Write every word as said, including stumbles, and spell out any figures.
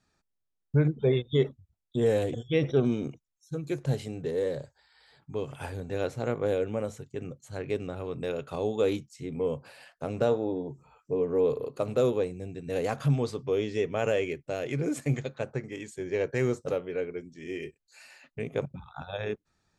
그런데 이게 예 이게 좀 성격 탓인데 뭐 아유 내가 살아봐야 얼마나 살겠나, 살겠나 하고 내가 가오가 있지 뭐 강다구로 강다구가 있는데 내가 약한 모습 보이지 말아야겠다 이런 생각 같은 게 있어요. 제가 대구 사람이라 그런지 그러니까 뭐, 아이,